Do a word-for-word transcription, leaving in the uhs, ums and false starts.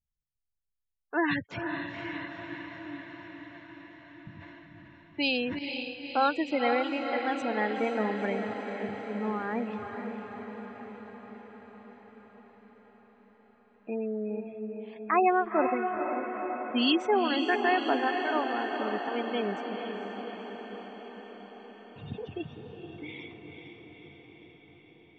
Sí, ¿cuándo se celebra el Día Internacional del Hombre? Aquí no hay. Eh... Ah, ya me acordé. Sí, según esto acaba de pasar, pero me acordé también de esto.